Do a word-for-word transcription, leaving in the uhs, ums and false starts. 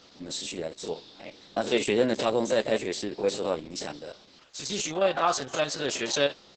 我们持续来做，哎，那所以学生的交通在开学是不会受到影响的。仔细询问搭乘专车的学生，